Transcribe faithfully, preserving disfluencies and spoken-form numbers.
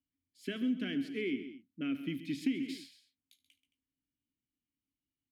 seven times eight na fifty-six.